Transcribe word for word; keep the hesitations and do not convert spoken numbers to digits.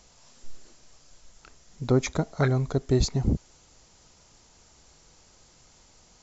дочка аленка песня